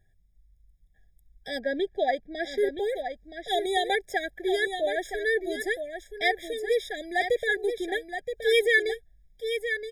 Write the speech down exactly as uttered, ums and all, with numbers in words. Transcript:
আগামী কয়েক মাসের পর আমি আমার চাকরি আর পড়াশোনার বোঝা একসঙ্গে সামলাতে পারবো কিনা কে জানে কে জানে